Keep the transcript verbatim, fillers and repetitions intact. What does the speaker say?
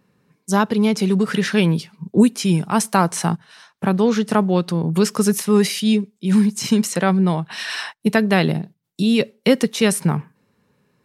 за принятие любых решений. Уйти, остаться, продолжить работу, высказать свое фи и уйти все равно и так далее. И это честно.